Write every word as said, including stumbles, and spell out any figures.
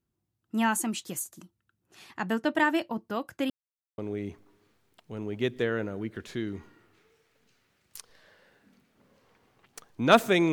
Měla jsem štěstí. A byl to právě Otto, který when we when we get there in a week or two. Nothing